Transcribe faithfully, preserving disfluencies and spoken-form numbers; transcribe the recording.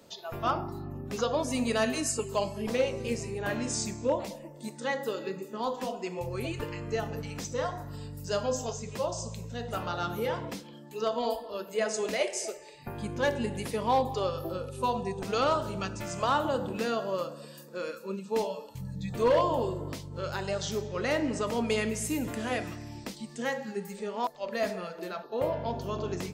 Chez la femme, nous avons Zinguinalis comprimé et Zinguinalis suppo qui traitent les différentes formes d'hémorroïdes internes et externes. Nous avons Sensifos qui traite la malaria. Nous avons euh, Diazolex qui traite les différentes euh, formes de douleurs rhumatismales, douleurs euh, euh, au niveau du dos, euh, allergie au pollen. Nous avons Méamycine crème qui traite les différents problèmes de la peau, entre autres les